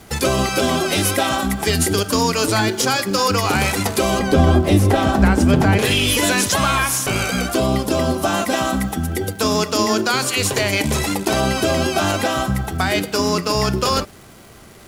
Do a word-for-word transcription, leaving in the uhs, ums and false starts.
Toto ist da. Willst du Dodo sein? Schalt Dodo ein. Toto ist da. Das wird ein Riesenspaß. Dodo war da. Dodo, das ist der Hit. Dodo war da. Bei Dodo, Dodo.